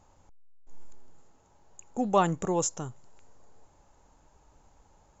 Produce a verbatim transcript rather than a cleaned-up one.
кубань просто